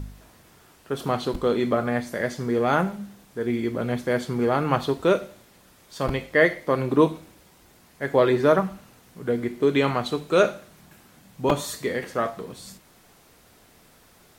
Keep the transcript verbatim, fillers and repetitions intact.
Terus masuk ke Ibanez T S sembilan. Dari Ibanez T S sembilan masuk ke Sonic Cake Tone Group Equalizer. Udah gitu dia masuk ke Boss G X seratus.